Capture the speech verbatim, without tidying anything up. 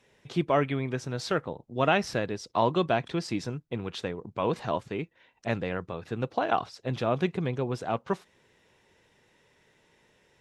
keep arguing this in a circle. What I said is I'll go back to a season in which they were both healthy and they are both in the playoffs. And Jonathan Kuminga was outperformed.